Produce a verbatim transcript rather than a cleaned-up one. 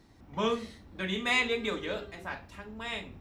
มึงเดี๋ยวนี้แม่เลี้ยงเดี่ยวเยอะไอสัตว์ช่างแม่ง